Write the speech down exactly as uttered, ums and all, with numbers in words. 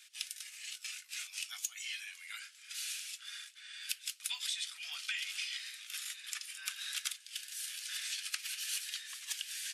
That way, there we go. The box is quite big. Uh,